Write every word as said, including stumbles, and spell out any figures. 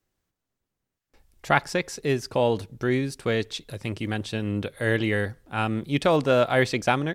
Track six is called Bruised, which I think you mentioned earlier. Um, you told the Irish Examiner